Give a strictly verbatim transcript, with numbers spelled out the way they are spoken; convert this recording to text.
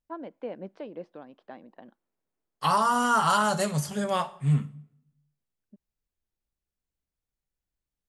冷めてめっちゃいいレストラン行きたいみたいな。あー、あー、でもそれは、うん。